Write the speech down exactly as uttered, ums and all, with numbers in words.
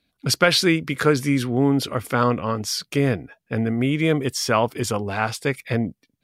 especially because these wounds are found on skin and the medium itself is elastic and